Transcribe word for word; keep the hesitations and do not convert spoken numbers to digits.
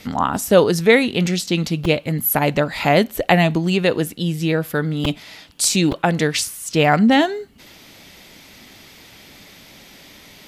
law. So it was very interesting to get inside their heads. And I believe it was easier for me to understand them